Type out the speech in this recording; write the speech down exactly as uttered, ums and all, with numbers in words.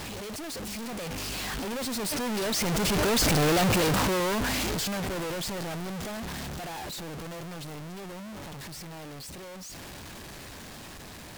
De hecho, fíjate, hay diversos estudios científicos que revelan que el juego es una poderosa herramienta para sobreponernos del miedo, para gestionar el estrés,